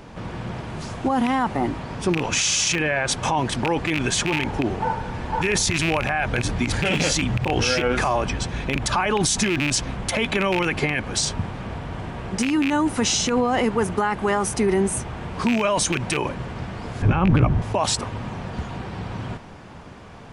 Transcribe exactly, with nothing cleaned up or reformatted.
What happened? Some little shit-ass punks broke into the swimming pool. This is what happens at these P C bullshit colleges. Entitled students taking over the campus. Do you know for sure it was Blackwell students? Who else would do it? And I'm gonna bust them.